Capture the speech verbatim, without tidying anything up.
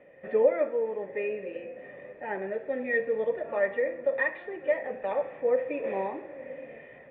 Adorable little baby. Um, and this one here is a little bit larger. They'll actually get about four feet long.